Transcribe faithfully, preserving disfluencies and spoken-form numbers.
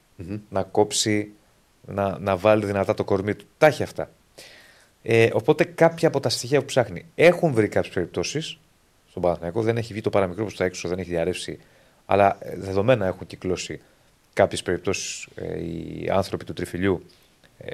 mm-hmm. να κόψει, να, να βάλει δυνατά το κορμί του. Τα έχει αυτά. Ε, οπότε κάποια από τα στοιχεία που ψάχνει έχουν βρει κάποιες περιπτώσεις στον Παναθηναϊκό. Δεν έχει βγει το παραμικρό προς τα έξω, δεν έχει διαρρεύσει, αλλά δεδομένα έχουν κυκλώσει κάποιες περιπτώσεις ε, οι άνθρωποι του Τριφυλιού ε,